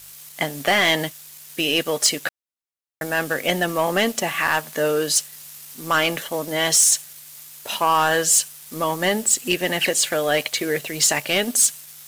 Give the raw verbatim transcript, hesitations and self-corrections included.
and then be able to remember in the moment to have those mindfulness pause moments, even if it's for like two or three seconds,